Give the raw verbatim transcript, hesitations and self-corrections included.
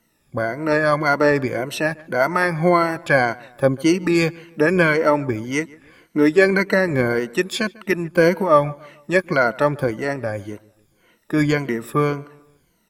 Bản nơi ông Abe bị ám sát đã mang hoa, trà, thậm chí bia đến nơi ông bị giết. Người dân đã ca ngợi chính sách kinh tế của ông, nhất là trong thời gian đại dịch. Cư dân địa phương